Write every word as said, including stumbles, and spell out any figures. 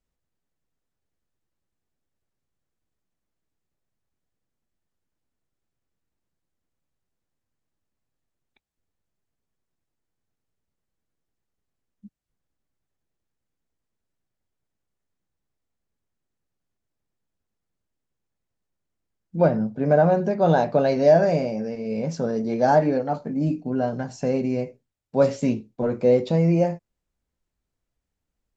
Bueno, primeramente con la, con la idea de, de eso, de llegar y ver una película, una serie, pues sí, porque de hecho hay días